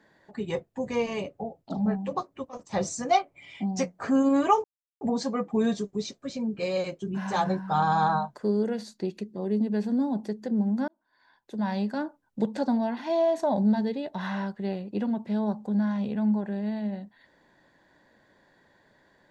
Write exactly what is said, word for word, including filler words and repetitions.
그 예쁘게 어, 정말 어. 뚜박뚜박 잘 쓰네? 어. 이제 그런 모습을 보여주고 싶으신 게 좀 있지 아, 않을까. 그럴 수도 있겠다. 어린이집에서는 어쨌든 뭔가 좀 아이가 못하던 걸 해서 엄마들이 아, 그래, 이런 거 배워왔구나, 이런 거를